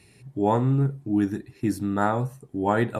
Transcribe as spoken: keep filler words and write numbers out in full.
One with his mouth wide open.